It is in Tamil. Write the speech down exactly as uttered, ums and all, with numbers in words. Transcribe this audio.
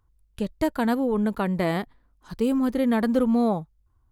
கெட்ட கனவு ஒண்ணு கண்டேன், அதே மாதிரி நடந்துருமோ?